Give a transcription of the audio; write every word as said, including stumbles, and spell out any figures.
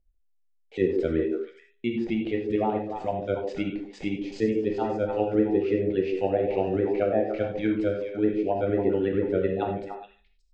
History. In speak is derived from the speak, speech synthesizer for British English for a Ricoh computers, which was originally written in nineteen